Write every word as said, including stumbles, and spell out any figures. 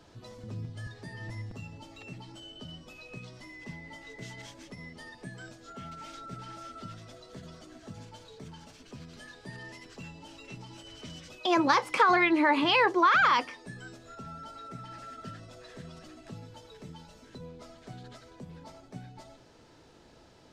And let's color in her hair black.